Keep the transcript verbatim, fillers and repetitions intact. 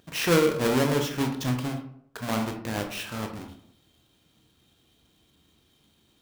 Sure, a yellow-streaked junkie commanded Dad sharply.